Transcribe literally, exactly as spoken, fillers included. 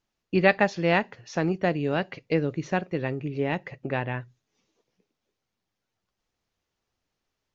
Irakasleak, sanitarioak edo gizarte langileak gara.